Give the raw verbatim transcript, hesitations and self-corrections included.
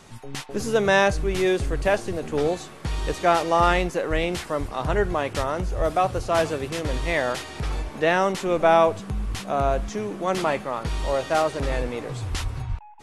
This is a mask we use for testing the tools. It's got lines that range from one hundred microns, or about the size of a human hair, down to about uh, two, one micron, or one thousand nanometers.